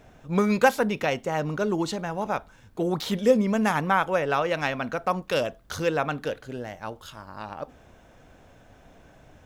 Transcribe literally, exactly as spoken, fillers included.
มึงก็สนิทกับไอ้แจนมึงก็รู้ใช่ไหมว่าแบบกูคิดเรื่องนี้มานานมากเว้ยแล้วยังไงมันก็ต้องเกิดขึ้นแล้วมันเกิดขึ้นแล้วครับ